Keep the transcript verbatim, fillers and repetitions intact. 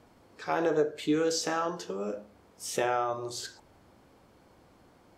kind of a pure sound to it. Sounds